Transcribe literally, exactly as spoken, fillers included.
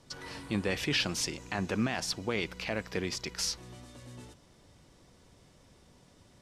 in the efficiency and the mass weight characteristics.